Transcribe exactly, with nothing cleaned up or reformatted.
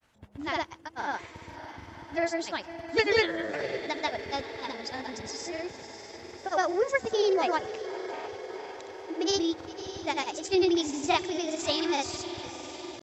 That, uh, there's, there's like, that, that, that, that was unnecessary. But we were thinking like, like, maybe that it's going to be exactly the same as